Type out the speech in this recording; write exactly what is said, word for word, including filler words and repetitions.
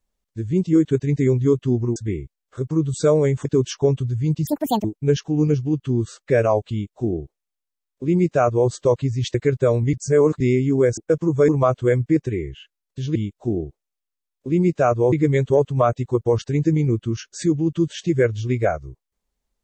De vinte e oito a trinta e um de outubro. B. Reprodução em foto desconto de vinte e cinco por cento. Nas colunas Bluetooth, Karaoke, Cool. Limitado ao estoque existe cartão Mixer D e U S. Aproveite o formato M P três. Desligue, Cool. Limitado ao ligamento automático após trinta minutos, se o Bluetooth estiver desligado.